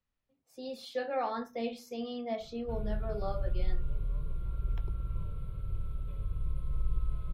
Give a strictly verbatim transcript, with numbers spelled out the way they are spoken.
sees Sugar on stage singing that she will never love again.